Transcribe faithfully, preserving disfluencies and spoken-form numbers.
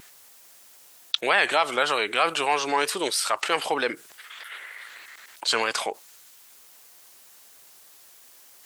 Ouais, grave, là j'aurai grave du rangement et tout, donc ce sera plus un problème. J'aimerais trop.